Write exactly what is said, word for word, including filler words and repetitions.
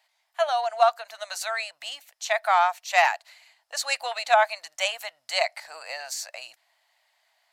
Hello and welcome to the Missouri Beef Checkoff Chat. This week we'll be talking to David Dick, who is a